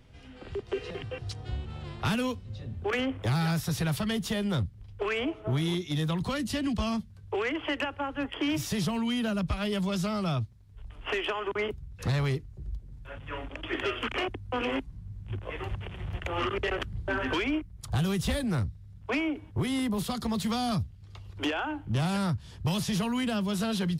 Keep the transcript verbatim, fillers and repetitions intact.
Allô? Oui. Ah, ça c'est la femme à Étienne. Oui. Oui, il est dans le coin, Étienne, ou pas? Oui, c'est de la part de qui? C'est Jean-Louis, là, l'appareil à voisin, là. C'est Jean-Louis. Eh oui. Oui. Allô, Étienne? Oui. Oui, bonsoir, comment tu vas? Bien. Bien. Bon, c'est Jean-Louis, là, voisin, j'habite